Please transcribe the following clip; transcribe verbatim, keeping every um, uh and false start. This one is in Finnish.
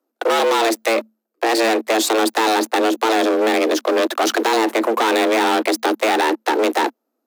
normaalisti presidentti, jos sanoisi tällaista, niin olisi paljon semmoinen merkitys kuin nyt, koska tällä hetkellä kukaan ei vielä oikeastaan tiedä, että mitä